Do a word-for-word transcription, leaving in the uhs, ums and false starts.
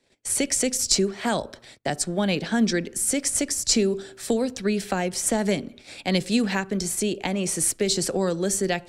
six six two HELP. That's one eight hundred, six six two, four three five seven. And if you happen to see any suspicious or illicit activity,